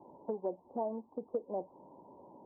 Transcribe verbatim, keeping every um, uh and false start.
who was changed to quickness.